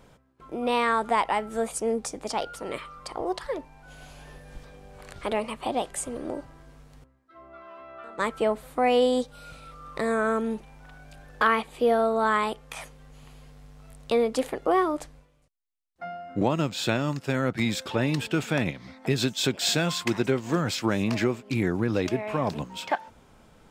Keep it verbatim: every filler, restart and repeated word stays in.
now that I've listened to the tapes on it all the time. I don't have headaches anymore. I feel free. Um, I feel like in a different world. One of sound therapy's claims to fame is its success with a diverse range of ear-related problems.